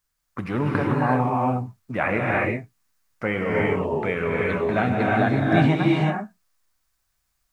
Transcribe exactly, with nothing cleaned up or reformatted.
Pues yo nunca he tomado viaje, pero, pero el plan, el plan indígena